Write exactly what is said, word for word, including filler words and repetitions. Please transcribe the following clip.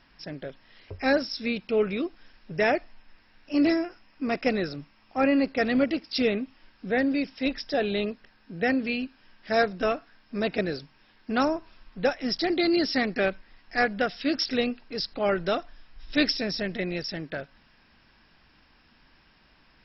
center. As we told you that in a mechanism or in a kinematic chain, when we fixed a link, then we have the mechanism. Now the instantaneous center at the fixed link is called the fixed instantaneous center.